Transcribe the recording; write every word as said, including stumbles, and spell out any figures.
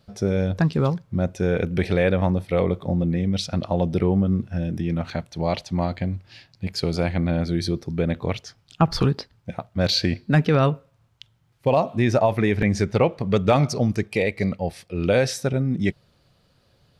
Uh, Dankjewel. Met uh, het begeleiden van de vrouwelijke ondernemers en alle dromen uh, die je nog hebt waar te maken. Ik zou zeggen, uh, sowieso tot binnenkort. Absoluut. Ja, merci. Dankjewel. Voilà, deze aflevering zit erop. Bedankt om te kijken of luisteren. Je